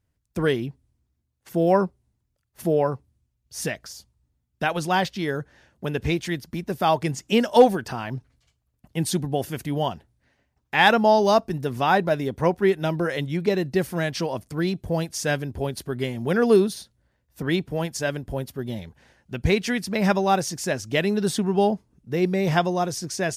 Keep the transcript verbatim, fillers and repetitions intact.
three, four, four, six. That was last year when the Patriots beat the Falcons in overtime in Super Bowl fifty-one. Add them all up and divide by the appropriate number, and you get a differential of three point seven points per game. Win or lose, three point seven points per game. The Patriots may have a lot of success getting to the Super Bowl. They may have a lot of success